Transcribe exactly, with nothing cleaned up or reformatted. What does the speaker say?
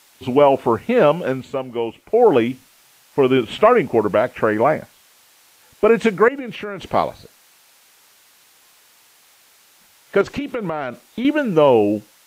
well for him and some goes poorly for the starting quarterback, Trey Lance. But it's a great insurance policy. Because keep in mind, even though